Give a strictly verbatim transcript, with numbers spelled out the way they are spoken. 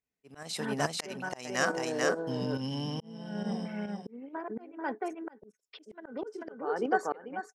マンションになったりみたいな。うーん。今までにまあ、まあ、路地とかありますけどね。